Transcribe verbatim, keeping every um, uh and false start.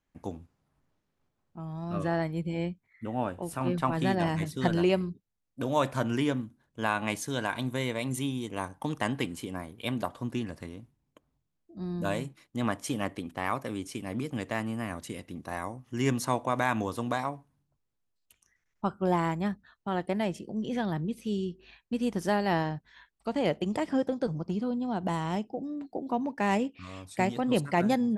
cùng. Ờ, Ờ, ra là như thế. đúng rồi, Ok, xong trong hóa ra khi là ngày là xưa thần là, liêm. đúng rồi, thần Liêm là ngày xưa là anh V và anh Di là cũng tán tỉnh chị này, em đọc thông tin là thế. Ừ. Đấy, nhưng mà chị này tỉnh táo, tại vì chị này biết người ta như nào, chị này tỉnh táo. Liêm sau qua ba mùa giông bão. Hoặc là nhá, hoặc là cái này chị cũng nghĩ rằng là Missy Missy thật ra là có thể là tính cách hơi tương tự một tí thôi, nhưng mà bà ấy cũng cũng có một cái Ờ, suy cái nghĩ quan sâu điểm sắc cá đấy. nhân